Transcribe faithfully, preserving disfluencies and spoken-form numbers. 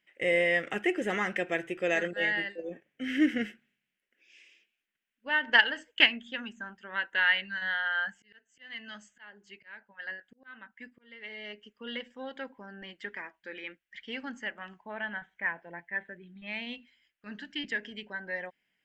Ehm, a te cosa manca Che bello. particolarmente? Guarda, lo sai che anch'io mi sono trovata in una situazione nostalgica come la tua, ma più con le, che con le foto, con i giocattoli, perché io conservo ancora una scatola a casa dei miei con tutti i giochi di quando ero